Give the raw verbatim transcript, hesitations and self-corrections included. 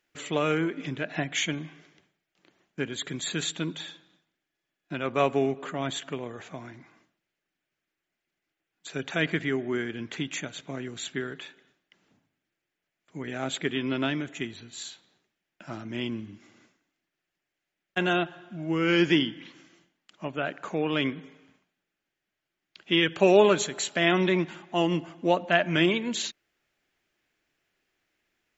flow into action that is consistent and above all Christ glorifying. So take of your word and teach us by your Spirit. For we ask it in the name of Jesus. Amen. Anna worthy of that calling. Here Paul is expounding on what that means.